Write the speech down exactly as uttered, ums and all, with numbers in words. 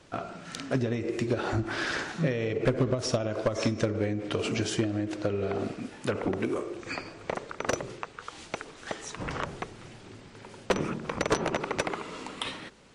la dialettica eh, per poi passare a qualche intervento successivamente dal, dal pubblico.